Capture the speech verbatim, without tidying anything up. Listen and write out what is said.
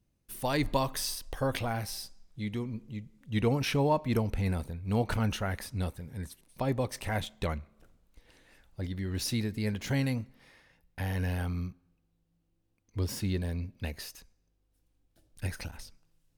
Five bucks per class. You don't you you don't show up, you don't pay nothing. No contracts, nothing. And it's five bucks cash, done. I'll give you a receipt at the end of training, and um, we'll see you then next next class.